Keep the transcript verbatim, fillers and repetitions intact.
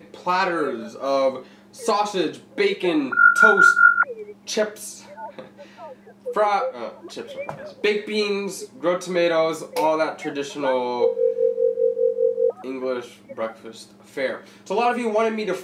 platters of sausage, bacon, toast, chips, fry, uh, chips, baked beans, grilled tomatoes, all that traditional English breakfast fare. So a lot of you wanted me to